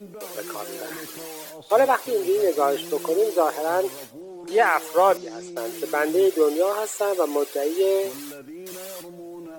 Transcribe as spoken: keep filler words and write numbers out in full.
به کار میبرند. حالا وقتی اینجوری نگاهش بکنیم ظاهراً یه افرادی هستند که بنده دنیا هستند و مدعی